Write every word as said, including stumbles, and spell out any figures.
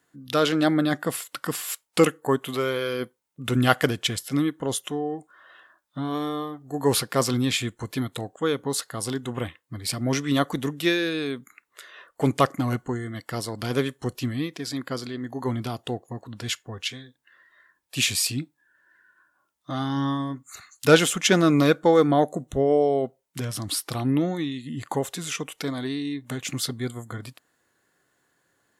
даже няма някакъв такъв търг, който да е до някъде честен, ами просто Uh, Google са казали, ние ще ви платиме толкова, и Apple са казали, добре. Нали, сега може би някой друг е контакт на Apple и им е казал, дай да ви платиме, и те са им казали, ми Google ни дава толкова, ако дадеш повече, ти ще си. Uh, даже в случая на, на Apple е малко по, да я знам, странно и, и кофти, защото те, нали, вечно се бият в гърдите.